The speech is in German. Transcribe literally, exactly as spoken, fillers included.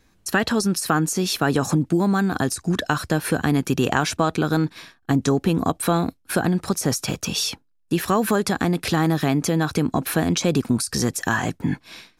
zwanzig zwanzig war Jochen Buhrmann als Gutachter für eine D D R-Sportlerin, ein Dopingopfer, für einen Prozess tätig. Die Frau wollte eine kleine Rente nach dem Opferentschädigungsgesetz erhalten.